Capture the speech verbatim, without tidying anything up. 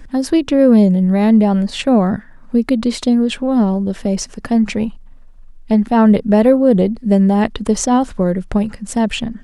As we drew in and ran down the shore, we could distinguish well the face of the country, and found it better wooded than that to the southward of Point Conception.